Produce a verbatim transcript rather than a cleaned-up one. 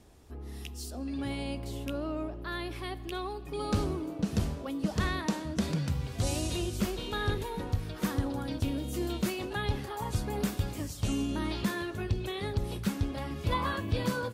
So make sure I have no clue when you ask, baby, take my hand, I want you to be my husband, 'cause you're my